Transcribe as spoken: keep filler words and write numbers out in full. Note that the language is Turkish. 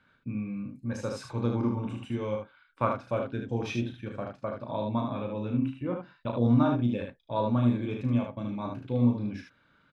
Imm, mesela Skoda grubunu tutuyor, farklı farklı Porsche'yi tutuyor, farklı farklı Alman arabalarını tutuyor. Ya, onlar bile Almanya'da üretim yapmanın mantıklı olmadığını düşün